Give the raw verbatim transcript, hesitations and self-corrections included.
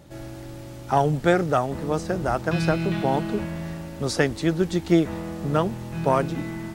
Há um perdão que você dá até um certo ponto, no sentido de que não pode